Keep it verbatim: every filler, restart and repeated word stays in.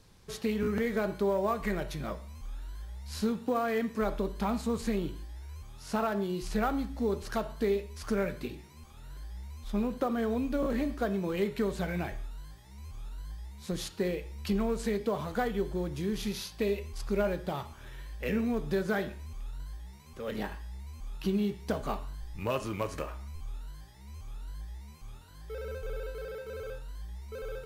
しているレーガンとはわけが違う。スーパーエンプラと炭素繊維、さらにセラミックを使って作られている。そのため温度変化にも影響されない。そして機能性と破壊力を重視して作られたエルゴデザイン。どうじゃ、気に入ったか？まずまずだ。